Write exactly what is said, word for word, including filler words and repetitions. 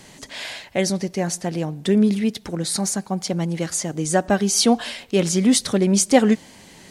Elles ont été installées en deux mille huit pour le cent cinquantième anniversaire des apparitions et elles illustrent les mystères lumineux.